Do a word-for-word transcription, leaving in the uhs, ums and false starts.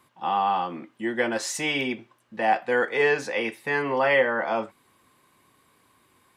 um, you're going to see that there is a thin layer of